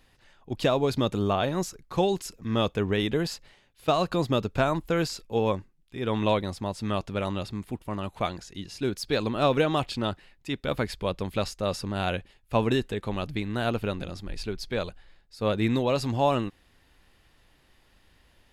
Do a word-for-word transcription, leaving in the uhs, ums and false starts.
Och Cowboys möter Lions, Colts möter Raiders, Falcons möter Panthers, och det är de lagen som alltså möter varandra som fortfarande har en chans i slutspel. De övriga matcherna tippar jag faktiskt på att de flesta som är favoriter kommer att vinna, eller för den delen som är i slutspel. Så det är några som har en